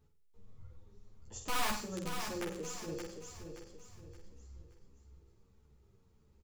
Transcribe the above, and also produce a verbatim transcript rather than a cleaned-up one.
Что сегодня посоветуешь съесть?